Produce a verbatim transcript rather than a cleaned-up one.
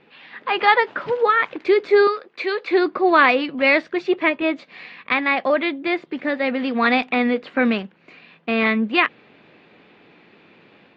I got a kawaii, tutu, tutu kawaii rare squishy package, and I ordered this because I really want it, and it's for me. And yeah.